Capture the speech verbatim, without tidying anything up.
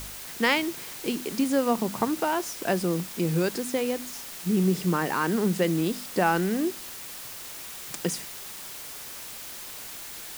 Nein, diese Woche kommt was. Also ihr hört es ja jetzt, nehme ich mal an. Und wenn nicht, dann ist